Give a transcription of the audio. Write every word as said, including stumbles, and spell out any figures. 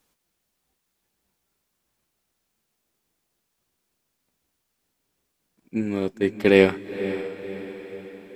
No te creo.